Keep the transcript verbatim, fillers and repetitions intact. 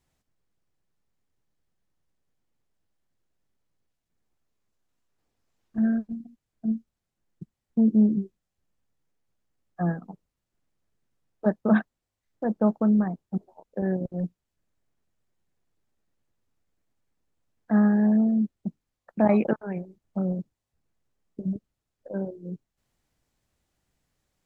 อ่าอืมอืมอืมอ่าเปิดตัวเปิดตัวคนใหม่เอออ่าใครเอ่ยเออเออ